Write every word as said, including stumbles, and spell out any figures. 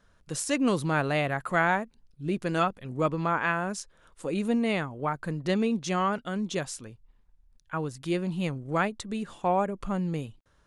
"The signals, my lad," I cried, leaping up and rubbing my eyes, for even now, while condemning John unjustly, I was giving him right to be hard upon me.